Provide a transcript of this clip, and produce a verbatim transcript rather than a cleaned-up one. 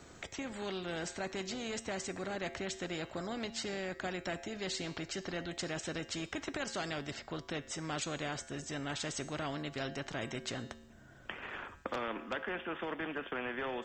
Obiectivul strategiei este asigurarea creșterii economice, calitative și implicit reducerea sărăciei. Câte persoane au dificultăți majore astăzi în a-și asigura un nivel de trai decent? Dacă este să vorbim despre nivelul